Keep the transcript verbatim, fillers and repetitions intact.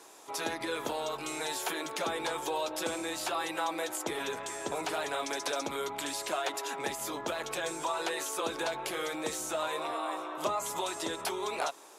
geworden, ich find keine Worte, nicht einer mit Skill und keiner mit der Möglichkeit, mich zu betteln, weil ich soll der König sein. Was wollt ihr tun?